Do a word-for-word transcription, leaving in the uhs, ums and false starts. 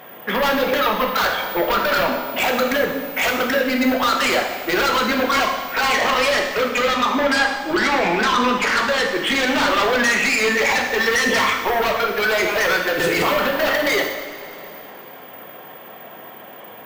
إخواني ألفين وستطاش وقلت لهم نحب بلاد نحب بلاد ديمقراطية، لذلك ديمقراط فيها الحريات تبقى مضمونة، واليوم نعمل انتخابات تجي النهضة ولا يجي اللي حتى اللي ينجح هو فهمت ولا يصير الجزائرية.